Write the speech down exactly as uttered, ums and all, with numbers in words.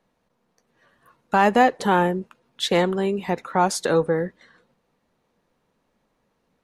By that time Chamling had crossed over